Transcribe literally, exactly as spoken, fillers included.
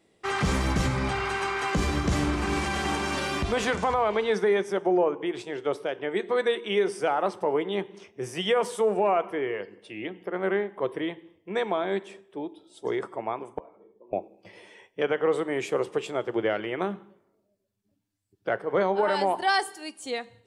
Ну що ж, панове, мені здається, було більш ніж достатньо відповідей. І зараз повинні з'ясувати ті тренери, котрі не мають тут своїх команд в банді. Тому я так розумію, що розпочинати буде Аліна. Так, ви говоримо... Здравствуйте.